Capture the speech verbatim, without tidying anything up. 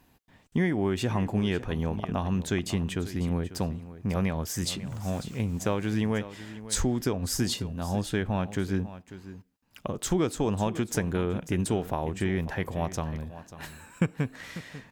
因为我有一些航空业的朋友嘛，然后他们最近就是因为这种鸟鸟的事情，然后哎，你知道，就是因为出这种事情，然后所以话就是，呃，出个错，然后就整个连坐法，我觉得有点太夸张了。